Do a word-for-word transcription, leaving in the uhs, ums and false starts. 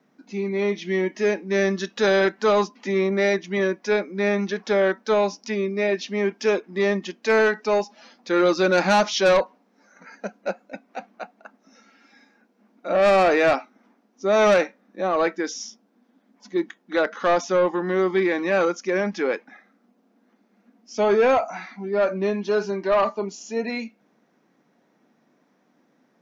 Teenage Mutant Ninja Turtles, Teenage Mutant Ninja Turtles, Teenage Mutant Ninja Turtles, Turtles in a half shell. Oh yeah. So anyway, yeah, I like this. It's good. We got a crossover movie, and yeah, let's get into it. So yeah, we got ninjas in Gotham City.